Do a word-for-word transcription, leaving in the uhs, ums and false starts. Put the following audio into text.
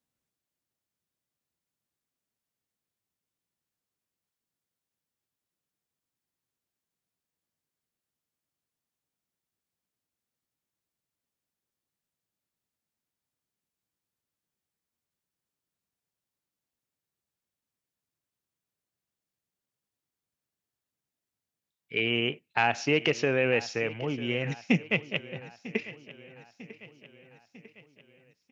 Y así es que se debe ser, muy bien.